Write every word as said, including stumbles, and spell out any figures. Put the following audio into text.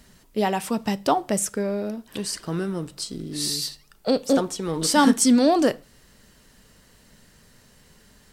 et à la fois pas tant parce que... C'est quand même un petit... On, c'est on... un petit monde. C'est un petit monde.